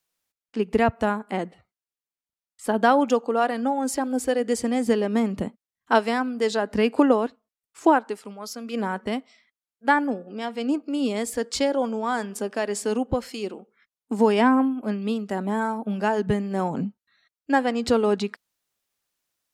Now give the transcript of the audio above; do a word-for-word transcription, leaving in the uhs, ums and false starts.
Click dreapta, Add. Să adaugi o culoare nouă înseamnă să redesenezi elemente. Aveam deja trei culori, foarte frumos îmbinate, dar nu, mi-a venit mie să cer o nuanță care să rupă firul. Voiam în mintea mea un galben neon. N-avea nicio logică.